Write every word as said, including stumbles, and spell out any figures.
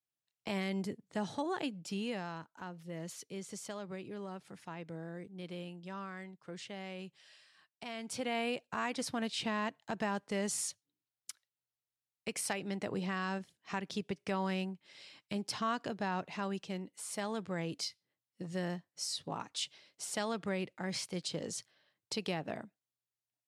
And the whole idea of this is to celebrate your love for fiber, knitting, yarn, crochet. And today I just want to chat about this excitement that we have, how to keep it going, and talk about how we can celebrate the swatch, celebrate our stitches together.